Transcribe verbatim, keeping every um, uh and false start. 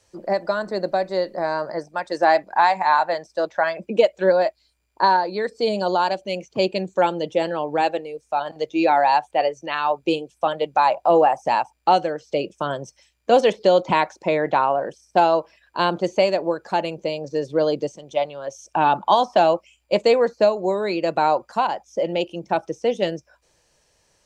have gone through the budget um, as much as I I have and still trying to get through it, uh, you're seeing a lot of things taken from the General Revenue Fund, the G R F, that is now being funded by O S F, other state funds. Those are still taxpayer dollars. So um, to say that we're cutting things is really disingenuous. Um, also, if they were so worried about cuts and making tough decisions,